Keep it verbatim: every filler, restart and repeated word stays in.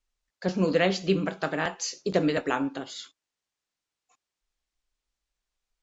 que es nodreix d'invertebrats i també de plantes.